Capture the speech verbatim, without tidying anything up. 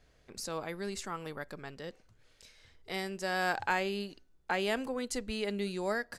So I really strongly recommend it. And uh, I I am going to be in New York